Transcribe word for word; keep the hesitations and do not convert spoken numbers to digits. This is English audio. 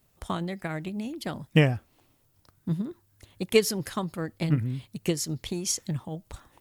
upon their guardian angel. Yeah. Mm-hmm. It gives them comfort, and mm-hmm. it gives them peace and hope.